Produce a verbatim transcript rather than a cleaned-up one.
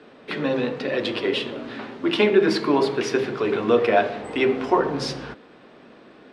Commitment to education. We came to the school specifically to look at the importance